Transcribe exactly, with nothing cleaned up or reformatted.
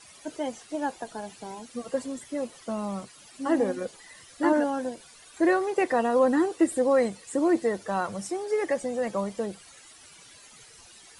ホテル好きだったからさ。私も好きだった。うん、ある？なんかあるある。それを見てから、うわ、なんてすごい、すごいというか、もう信じるか信じないか置いとい